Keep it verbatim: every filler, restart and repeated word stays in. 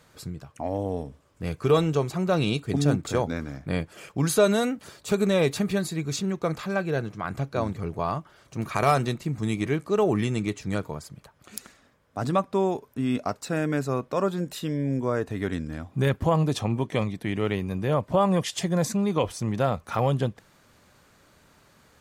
없습니다. 오. 네, 그런 점 상당히 괜찮죠. 네, 울산은 최근에 챔피언스리그 십육 강 탈락이라는 좀 안타까운 음. 결과, 좀 가라앉은 팀 분위기를 끌어올리는 게 중요할 것 같습니다. 마지막 또 이 아챔에서 떨어진 팀과의 대결이 있네요. 네, 포항 대 전북 경기도 일요일에 있는데요. 포항 역시 최근에 승리가 없습니다. 강원전